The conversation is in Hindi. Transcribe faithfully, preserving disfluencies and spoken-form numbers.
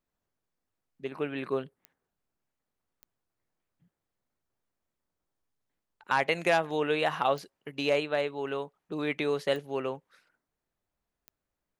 बिल्कुल बिल्कुल। आर्ट एंड क्राफ्ट बोलो या हाउस डी आई वाई बोलो, डू इट योर सेल्फ बोलो।